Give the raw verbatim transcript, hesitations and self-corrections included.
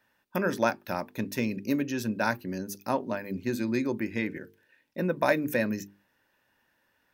Hunter's laptop contained images and documents outlining his illegal behavior and the Biden family's